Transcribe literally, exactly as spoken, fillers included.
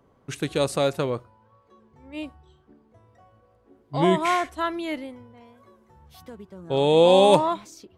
Kuştaki asalete bak. Mük. Mük. Oha tam yerinde. Oh.